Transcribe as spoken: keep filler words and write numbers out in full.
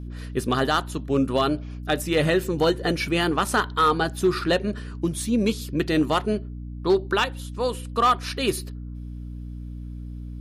Ist mal halt dazu bunt worden, als sie ihr helfen wollt, einen schweren Wassereimer zu schleppen und sie mich mit den Worten, »Du bleibst, wo's grad stehst«,